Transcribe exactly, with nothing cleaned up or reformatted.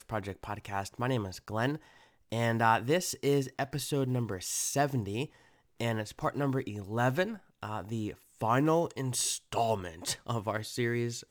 Project podcast. My name is Glenn, and uh, this is episode number seventy, and it's part number eleven, uh, the final installment of our series